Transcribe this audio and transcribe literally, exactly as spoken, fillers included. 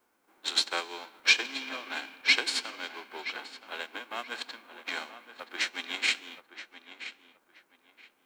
zostało przemienione przez samego Boga, ale my mamy w tym udział, abyśmy nieśli